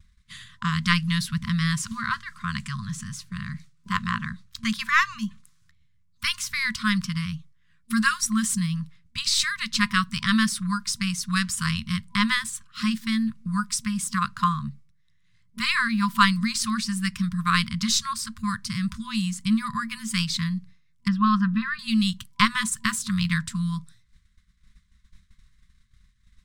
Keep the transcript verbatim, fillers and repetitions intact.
uh, diagnosed with M S or other chronic illnesses for that matter. Thank you for having me. Thanks for your time today. For those listening, be sure to check out the M S Workspace website at m s dash workspace dot com. There, you'll find resources that can provide additional support to employees in your organization, as well as a very unique M S Estimator tool